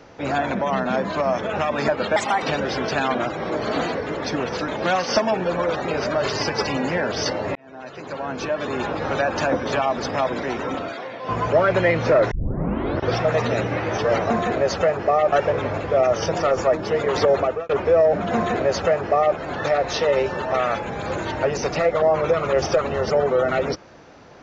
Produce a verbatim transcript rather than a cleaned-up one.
Behind the barn, I've uh, probably had the best bartenders in town, uh, two or three. Well, some of them have been with me as much as sixteen years, and I think the longevity for that type of job is probably great. Why the name Tug? It's my nickname. So, and his friend Bob, I've been, uh, since I was like three years old, my brother Bill and his friend Bob, Pat Shea, uh, I used to tag along with them when they were seven years older, and I used